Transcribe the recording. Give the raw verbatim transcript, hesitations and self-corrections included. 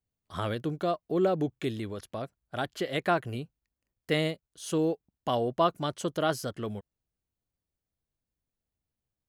हांवें तुमकां ओला बूक केल्ली वचपाक, रातचे एकाक न्ही? तें, सो, पावोवपाक मातसो त्रास जातलो म्हूण.